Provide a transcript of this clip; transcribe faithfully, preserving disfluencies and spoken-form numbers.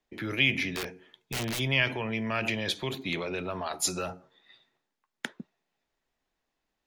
più rigide, in linea con l'immagine sportiva della Mazda.